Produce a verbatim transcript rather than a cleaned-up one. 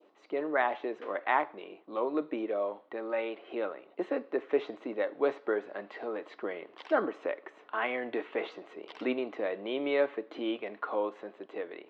skin rashes or acne, low libido, delayed healing. It's a deficiency that whispers until it screams. Number six, iron deficiency, leading to anemia, fatigue, and cold sensitivity.